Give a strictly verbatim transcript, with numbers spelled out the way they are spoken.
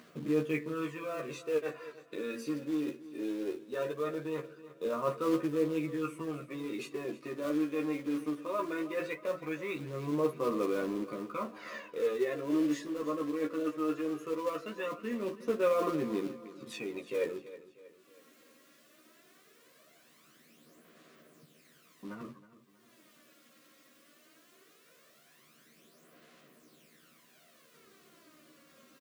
biyoteknoloji var, işte e, siz bir e, yani böyle bir e, hastalık üzerine gidiyorsunuz, bir işte tedavi üzerine gidiyorsunuz falan. Ben gerçekten projeyi inanılmaz fazla beğendim kanka. E, yani onun dışında bana buraya kadar soracağım bir soru varsa cevaplayayım, yoksa devamını dinleyeyim şeyin, hikayenin.